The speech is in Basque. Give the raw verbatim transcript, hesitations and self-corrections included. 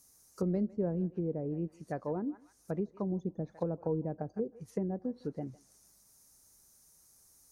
Konbentzio aginpidera iritsitakoan, Parisko Musika Eskolako irakasle izendatu zuten.